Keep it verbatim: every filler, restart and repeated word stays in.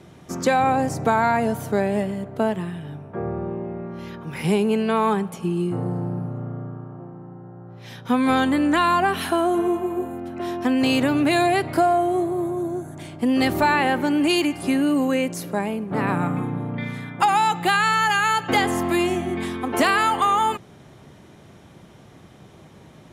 It's just by a thread, but I'm, I'm hanging on to you. I'm running out of hope, I need a miracle. And if I ever needed you, it's right now. Oh God, I'm desperate, I'm down on